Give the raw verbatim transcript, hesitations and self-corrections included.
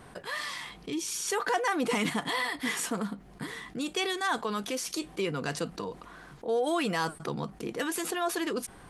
一緒かなみたいなその似てるなこの景色っていうのがちょっと多いなと思っていて、別にそれはそれで